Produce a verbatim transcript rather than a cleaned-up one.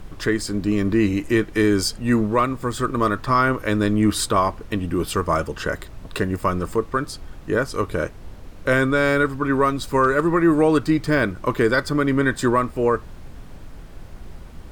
chase in D and D, it is you run for a certain amount of time and then you stop and you do a survival check. Can you find their footprints? Yes? Okay. And then everybody runs for... Everybody roll a D ten. Okay, that's how many minutes you run for.